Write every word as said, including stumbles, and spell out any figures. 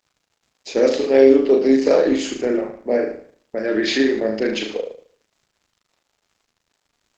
Zehaztu nahi dut Oteiza hil zutela, bai, baina bizirik mantentzeko.